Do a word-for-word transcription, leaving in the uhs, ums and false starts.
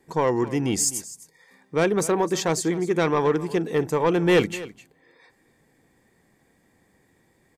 کاربردی نیست. ولی مثلا ماده شصت و یک میگه در مواردی که انتقال ملک